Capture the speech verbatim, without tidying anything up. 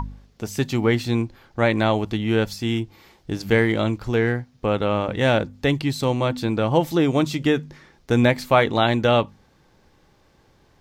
the situation right now with the U F C is very unclear. But uh, yeah, thank you so much. And uh, hopefully once you get the next fight lined up,